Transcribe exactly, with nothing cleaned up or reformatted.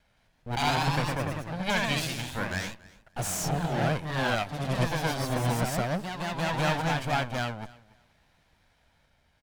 Wow. I'm gonna do something for a night. A summer, right? Yeah. Yeah, we're gonna drive down.